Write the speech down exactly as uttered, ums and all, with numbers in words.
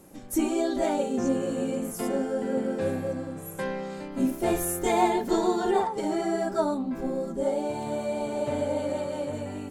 Till dig Jesus, vi fäster våra ögon på dig.